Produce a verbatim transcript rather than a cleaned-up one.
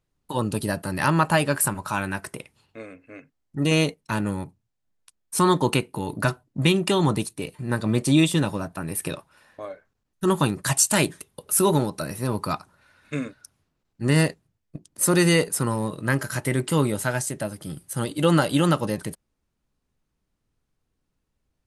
校の時だったんで、あんま体格差も変わらなくて。うんうん。で、あの、その子結構が、勉強もできて、なんかめっちゃ優秀な子だったんですけど、はい。その子に勝ちたいってすごく思ったんですね、僕は。うん。で、それで、その、なんか勝てる競技を探してた時に、そのいろんな、いろんなことやって